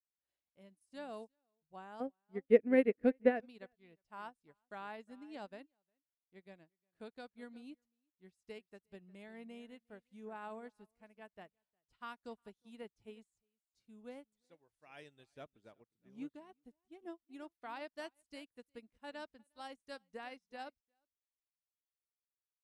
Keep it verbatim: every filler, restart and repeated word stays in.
And so, while you're getting ready to cook that meat up, you're going to toss your fries in the oven. You're going to cook up your meat, your steak that's been marinated for a few hours, so it's kind of got that taco fajita taste to it. So we're frying this up? Is that what the deal is? You got this, you know, you know, fry up that steak that's been cut up and sliced up, diced up.